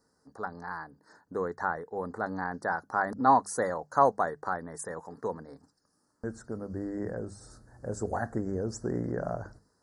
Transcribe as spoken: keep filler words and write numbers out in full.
พลังงานโดยถ่ายโอนพลังงานจากภายนอกเซลล์เข้าไปภายในเซลล์ของตัวมันเอง It's going to be as as wacky as the uh